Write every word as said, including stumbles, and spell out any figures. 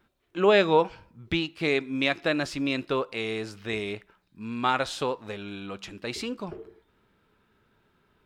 Luego vi que mi acta de nacimiento es de marzo del ochenta y cinco.